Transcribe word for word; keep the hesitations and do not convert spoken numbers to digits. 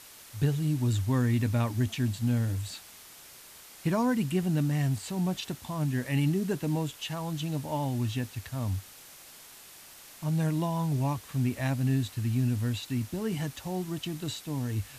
Billy was worried about Richard's nerves. He'd already given the man so much to ponder, and he knew that the most challenging of all was yet to come. On their long walk from the avenues to the university, Billy had told Richard the story